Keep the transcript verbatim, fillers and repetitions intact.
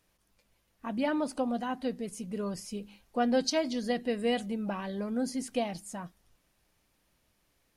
Abbiamo scomodato i pezzi grossi, quando c'è Giuseppe Verdi in ballo non si scherza!